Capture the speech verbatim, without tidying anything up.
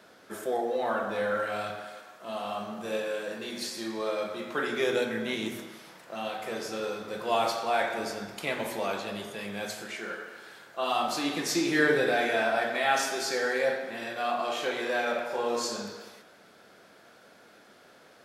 Forewarned there uh, um, that it needs to uh, be pretty good underneath because uh, the gloss black doesn't camouflage anything, that's for sure. Um, so you can see here that I, uh, I masked this area, and I'll, I'll show you that up close. And